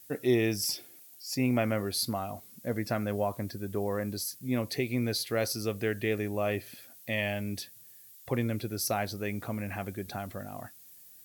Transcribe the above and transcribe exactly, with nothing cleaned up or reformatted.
is seeing my members smile every time they walk into the door, and just, you know, taking the stresses of their daily life and putting them to the side so they can come in and have a good time for an hour.